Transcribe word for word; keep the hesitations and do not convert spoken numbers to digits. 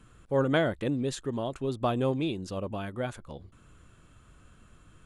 For an American, Miss Grammont was by no means autobiographical.